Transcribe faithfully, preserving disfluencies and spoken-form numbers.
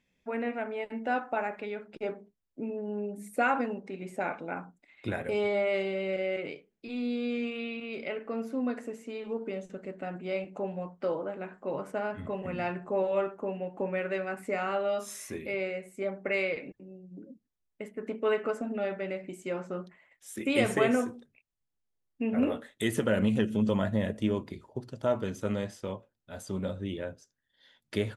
buena herramienta para aquellos que mm, saben utilizarla. Claro. Eh, y el consumo excesivo, pienso que también como todas las cosas, como el Ujú. alcohol, como comer demasiado, Sí, eh, siempre mm, este tipo de cosas no es beneficioso. sí, Sí, es ese es, bueno. perdón, Ujú. ese para mí es el punto más negativo que justo estaba pensando eso hace unos días, que es